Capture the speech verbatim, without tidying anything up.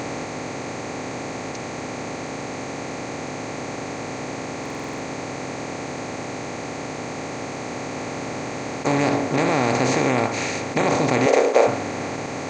Công nhận, nếu mà thật sự là nếu mà không phải đi thực tập